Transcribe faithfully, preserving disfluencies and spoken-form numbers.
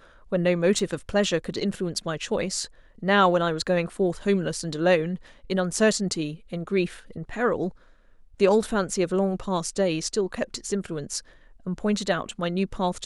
when no motive of pleasure could influence my choice, now when I was going forth homeless and alone, in uncertainty, in grief, in peril, the old fancy of long past days still kept its influence, and pointed out my new path